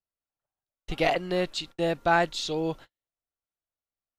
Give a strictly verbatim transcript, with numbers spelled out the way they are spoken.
to get in the, the badge, so